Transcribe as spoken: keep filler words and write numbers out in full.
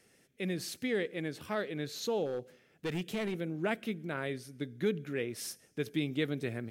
in his spirit, in his heart, in his soul, that he can't even recognize the good grace that's being given to him.